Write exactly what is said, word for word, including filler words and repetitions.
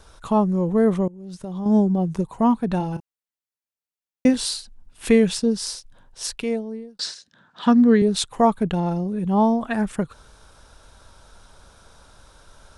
Congo River was the home of the crocodile. This fiercest, scaliest, hungriest crocodile in all Africa.